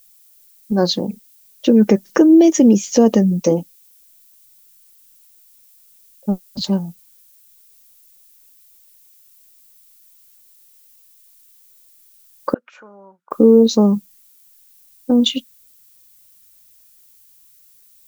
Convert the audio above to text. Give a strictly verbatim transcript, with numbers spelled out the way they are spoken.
맞아. 좀 이렇게 끝맺음이 있어야 되는데. 맞아. 그쵸. 그래서, 현실,